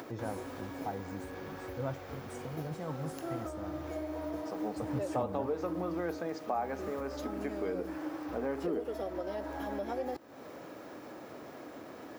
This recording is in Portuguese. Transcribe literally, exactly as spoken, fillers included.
Você já faz isso? Eu acho que, se não me engano, tem alguns que tem essa... Só funciona. Talvez algumas versões pagas tenham esse tipo de coisa. Mas, Arthur...